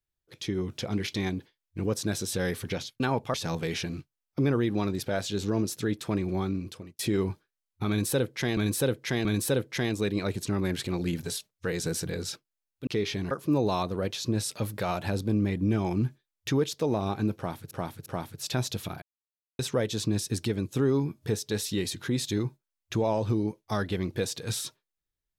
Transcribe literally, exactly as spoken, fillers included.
to to understand, you know, what's necessary for just now a part of salvation. I'm going to read one of these passages, Romans three, twenty-one and twenty-two. Um, and instead of trans, and instead of trans, and instead of translating it like it's normally, I'm just going to leave this phrase as it is. Apart from the law, the righteousness of God has been made known, to which the law and the prophets, prophets, prophets testify. This righteousness is given through pistis Jesu Christu to all who are giving pistis.